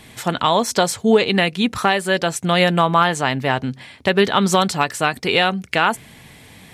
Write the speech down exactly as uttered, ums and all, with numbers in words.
Von aus, dass hohe Energiepreise das neue Normal sein werden. Der Bild am Sonntag sagte er, Gas